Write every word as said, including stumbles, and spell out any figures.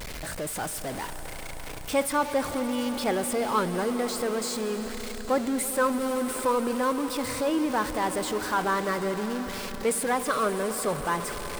اختصاص بدن. کتاب بخونیم، کلاسای آنلاین داشته باشیم، با دوستامون، فامیلامون که خیلی وقت ازشون خبر نداریم به صورت آنلاین صحبت کنیم.